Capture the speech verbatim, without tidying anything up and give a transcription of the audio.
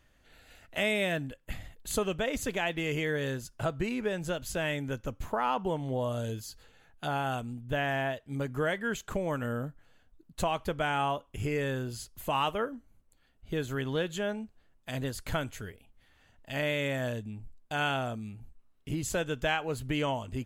And so the basic idea here is Khabib ends up saying that the problem was um, that McGregor's corner talked about his father, his religion, and his country. And um, he said that that was beyond. He